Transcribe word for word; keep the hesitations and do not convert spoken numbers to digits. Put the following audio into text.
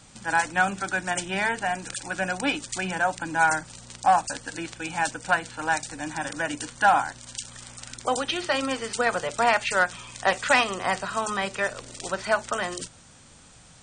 that I'd known for a good many years, and within a week we had opened our office. At least we had the place selected and had it ready to start. Well, would you say, Missus Weber, that perhaps your uh, training as a homemaker was helpful in